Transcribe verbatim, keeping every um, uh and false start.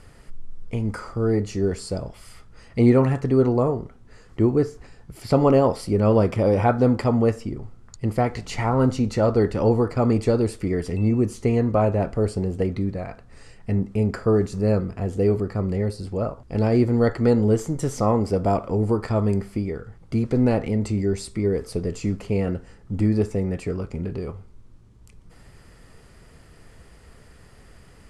encourage yourself. And you don't have to do it alone. Do it with someone else, you know, like have them come with you. In fact, challenge each other to overcome each other's fears, and you would stand by that person as they do that and encourage them as they overcome theirs as well. And I even recommend listen to songs about overcoming fear. Deepen that into your spirit so that you can do the thing that you're looking to do.